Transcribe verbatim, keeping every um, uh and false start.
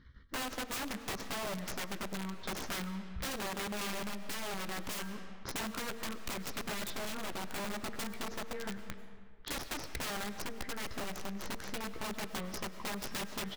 There's a wonderful silence over the world just now. Everyone in a variety of so good outwards potentiality for all the countries of Europe. Just as parents and puritans succeed over those of course that